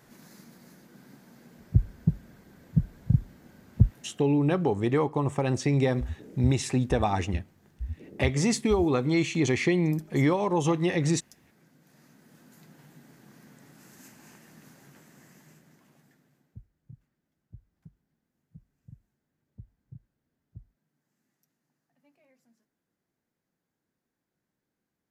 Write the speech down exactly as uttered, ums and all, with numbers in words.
Stolu nebo videokonferencingem myslíte vážně? Existují levnější řešení? Jo, rozhodně existují.